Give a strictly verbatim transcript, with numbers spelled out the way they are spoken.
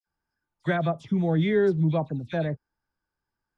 grab up two more years, move up in the FedEx